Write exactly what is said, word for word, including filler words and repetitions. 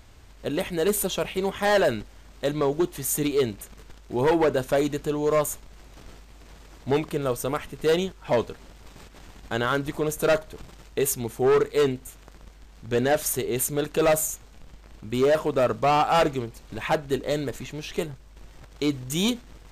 اللي احنا لسه شارحينه حالا الموجود في الثري اند، وهو ده فايدة الوراثة. ممكن لو سمحت تاني؟ حاضر. انا عندي كونستراكتور اسمه فور انت بنفس اسم الكلاس، بياخد اربعة ارجمنت، لحد الان مفيش مشكلة. الدي